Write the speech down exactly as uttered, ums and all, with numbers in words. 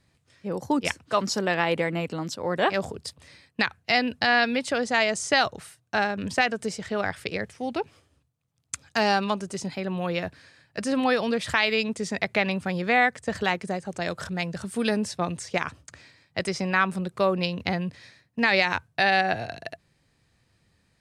Heel goed. Ja. Kanselarij der Nederlandse Orde. Heel goed. Nou, en uh, Mitchell Isaiah zelf um, zei dat hij zich heel erg vereerd voelde. Um, want het is een hele mooie... Het is een mooie onderscheiding. Het is een erkenning van je werk. Tegelijkertijd had hij ook gemengde gevoelens. Want ja, het is in naam van de koning. En nou ja... Uh,